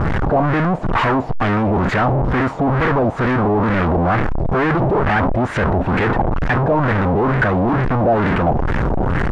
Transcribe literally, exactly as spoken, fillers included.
Companies house അംഗീകരിച്ച ഒരു supervisory board നൽകുന്ന ഓഡിറ്റ് പ്രാക്ടീസ് സർട്ടിഫിക്കറ്റ് അക്കൗണ്ടന്റിന്റെ കയ്യിൽ ഉണ്ടായിരിക്കണം.